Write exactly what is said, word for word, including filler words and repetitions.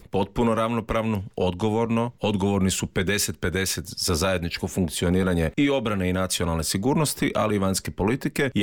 potpuno ravnopravno, odgovorno. Odgovorni su pedeset pedeset za zajedničko funkcioniranje i obrane i nacionalne sigurnosti, ali i vanjske politike.